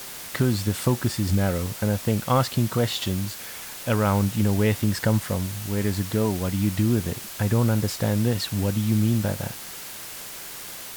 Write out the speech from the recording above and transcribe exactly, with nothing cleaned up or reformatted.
because the focus is narrow. And I think asking questions around, you know, where things come from, where does it go, what do you do with it, I don't understand this, what do you mean by that?